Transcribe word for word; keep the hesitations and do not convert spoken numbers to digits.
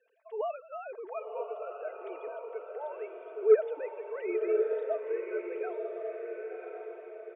A lot of times when most of our technique is good quality, we have to make the gravy something, something else.